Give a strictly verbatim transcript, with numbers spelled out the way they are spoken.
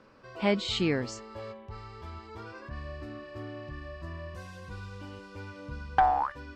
Hedge shears.